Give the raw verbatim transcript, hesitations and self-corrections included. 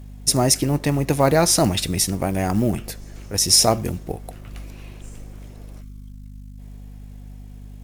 mais que não tem muita variação, mas também você não vai ganhar muito. Precisa saber um pouco.